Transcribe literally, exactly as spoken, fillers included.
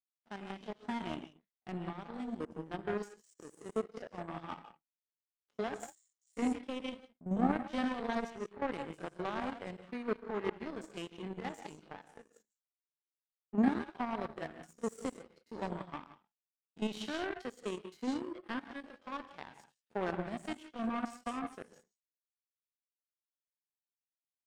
financial planning, and modeling with numbers specific to Omaha. Plus, syndicated, more generalized recordings of live and pre-recorded real estate investing classes. Not all of them specific to Omaha. Be sure to stay tuned after the podcast for a message from our sponsors.